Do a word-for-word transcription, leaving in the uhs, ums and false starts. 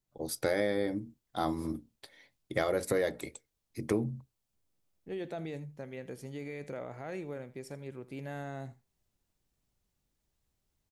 usted, am, y ahora estoy aquí. ¿Y tú? Yo, yo también, también recién llegué de trabajar y bueno, empieza mi rutina